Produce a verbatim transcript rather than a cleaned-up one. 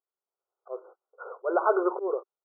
ولا حجز كورة.